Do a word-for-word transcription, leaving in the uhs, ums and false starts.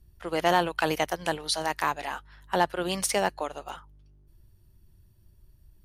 prové de la localitat andalusa de Cabra, a la província de Còrdova.